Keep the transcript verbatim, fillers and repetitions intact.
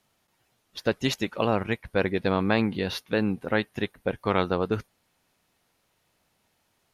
Statistik Alar Rikberg ja tema mängijast vend Rait Rikberg korraldavad õhtust